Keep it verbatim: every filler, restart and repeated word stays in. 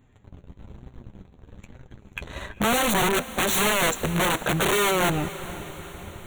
Можно, пожалуйста, бабка Гренни?